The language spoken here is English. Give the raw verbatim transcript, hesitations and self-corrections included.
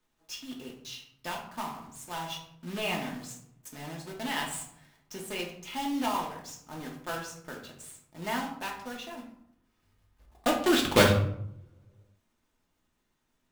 th.com slash manners, it's manners with an S, to save ten dollars on your first purchase. And now, back to our show. Our first question.